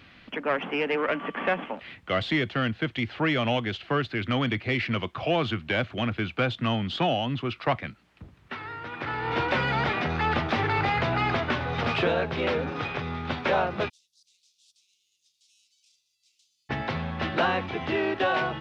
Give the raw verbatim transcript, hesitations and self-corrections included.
Mister Garcia. They were unsuccessful. Garcia turned fifty-three on August first. There's no indication of a cause of death. One of his best-known songs was Truckin'. Truckin', got my like the doo-dah.